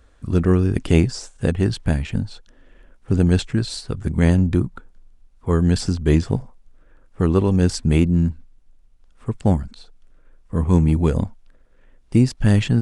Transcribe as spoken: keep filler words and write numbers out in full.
literally the case that his passions for the mistress of the Grand Duke, for Missus Basil, for little Miss Maiden, for Florence, for whom he will, these passions